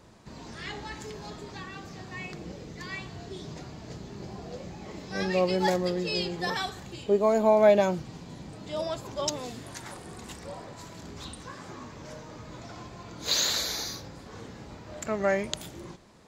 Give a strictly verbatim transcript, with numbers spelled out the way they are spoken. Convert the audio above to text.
And no memories. We're going home right now. Jill wants to go home. All right.